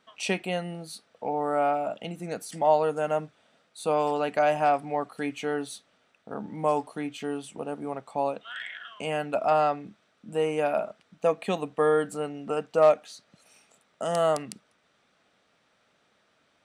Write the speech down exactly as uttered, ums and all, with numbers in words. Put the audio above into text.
chickens or uh, anything that's smaller than them. So like I have more creatures, or mo creatures, whatever you want to call it, and um, they uh, they'll kill the birds and the ducks. Um,